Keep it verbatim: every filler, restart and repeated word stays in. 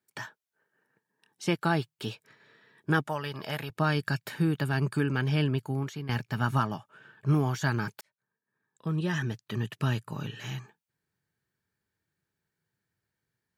vettä. Se kaikki, Napolin eri paikat, hyytävän kylmän helmikuun sinertävä valo, nuo sanat, on jähmettynyt paikoilleen.